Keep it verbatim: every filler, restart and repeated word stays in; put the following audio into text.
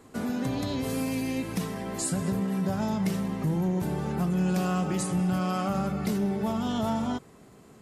Balik sa damdamin ko ang labis na tuwa.